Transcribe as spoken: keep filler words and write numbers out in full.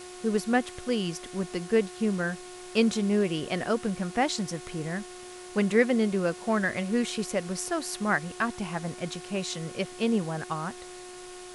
who was much pleased with the good humor, ingenuity, and open confessions of Peter, when driven into a corner, and who, she said, was so smart he ought to have an education, if anyone ought.